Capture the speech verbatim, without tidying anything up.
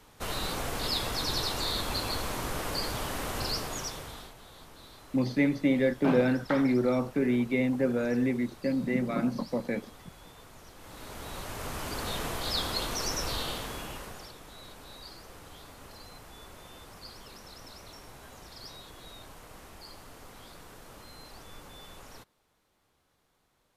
Muslims needed to learn from Europe to regain the worldly wisdom they once possessed.